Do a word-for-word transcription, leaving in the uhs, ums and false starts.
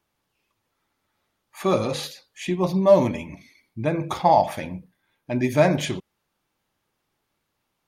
First she was moaning, then coughing, and eventually